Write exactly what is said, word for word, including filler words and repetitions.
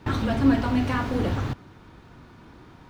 แล้วทำไมต้องไม่กล้าพูดอะคะ